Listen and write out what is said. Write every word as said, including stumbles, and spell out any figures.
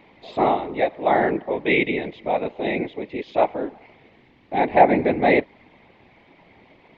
son, yet learned obedience by the things which he suffered, and having been made